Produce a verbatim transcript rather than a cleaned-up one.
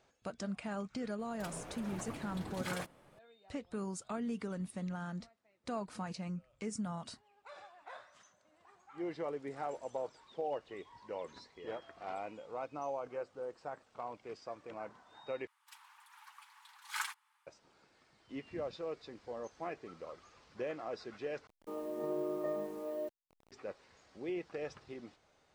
but Dunkel did allow us to use a camcorder. Pit bulls are legal in Finland. Dogfighting is not. Usually we have about forty dogs here, yep. And right now I guess the exact count is something like thirty. If you are searching for a fighting dog, then I suggest that we test him